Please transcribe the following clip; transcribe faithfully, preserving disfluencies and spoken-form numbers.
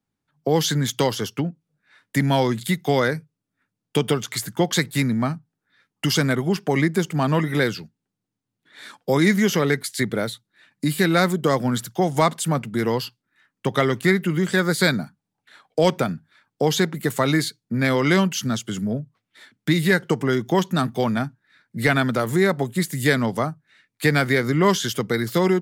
ως συνιστώσεις του, τη μαοϊκή ΚΟΕ, το τροτσκιστικό ξεκίνημα, τους ενεργούς πολίτες του Μανώλη Γλέζου. Ο ίδιος ο Αλέξης Τσίπρας είχε λάβει το αγωνιστικό βάπτισμα του πυρός το καλοκαίρι του δύο χιλιάδες ένα, όταν ως επικεφαλής νεολαίων του συνασπισμού πήγε ακτοπλοϊκό στην Αγκώνα για να μεταβεί από εκεί στη Γένοβα και να διαδηλώσει στο περιθώριο